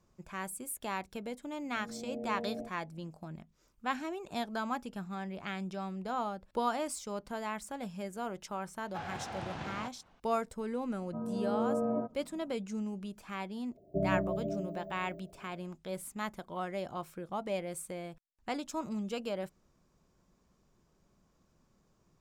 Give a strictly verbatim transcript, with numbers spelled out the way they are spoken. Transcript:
تأسیس کرد که بتونه نقشه دقیق تدوین کنه و همین اقداماتی که هانری انجام داد باعث شد تا در سال هزار و چهارصد و هشتاد و هشت بارتولومئو دیاز بتونه به جنوبی ترین، در واقع جنوب غربی ترین قسمت قاره آفریقا برسه، ولی چون اونجا گرفت